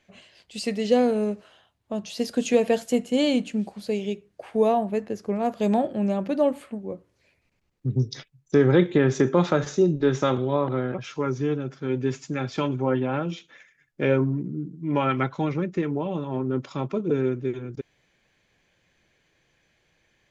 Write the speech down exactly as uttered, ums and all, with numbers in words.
Tu sais déjà, euh, enfin, tu sais ce que tu vas faire cet été et tu me conseillerais quoi en fait? Parce que là, vraiment, on est un peu dans le flou, quoi. Mhm. C'est vrai que c'est pas facile de savoir euh, choisir notre destination de voyage. Euh, ma, ma conjointe et moi, on, on ne prend pas de, de-